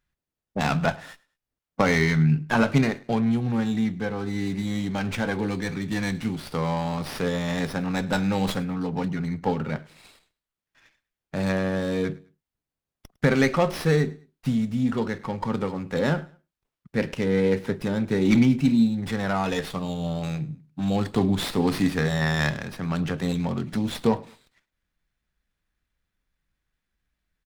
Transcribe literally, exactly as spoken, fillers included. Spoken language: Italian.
Eh, vabbè. Poi mh, alla fine ognuno è libero di, di mangiare quello che ritiene giusto, se, se non è dannoso e non lo vogliono imporre. Eh, per le cozze ti dico che concordo con te, perché effettivamente i mitili in generale sono molto gustosi se, se mangiati nel modo giusto.